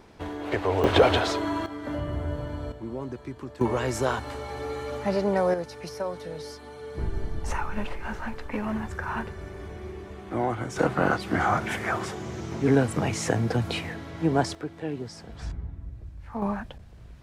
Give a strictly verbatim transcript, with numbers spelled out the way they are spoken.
People will judge us. We want the people to rise up. I didn't know we were to be soldiers. Is that what it feels like to be one with God? No one has ever asked me how it feels. You love my son, don't you? You must prepare yourselves. For what?